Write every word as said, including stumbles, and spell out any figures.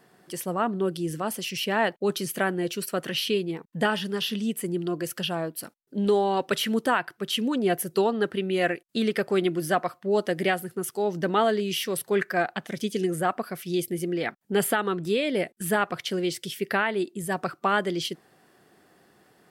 Эти слова многие из вас ощущают очень странное чувство отвращения. Даже наши лица немного искажаются. Но почему так? Почему не ацетон, например, или какой-нибудь запах пота, грязных носков, да мало ли еще сколько отвратительных запахов есть на земле? На самом деле запах человеческих фекалий и запах падалища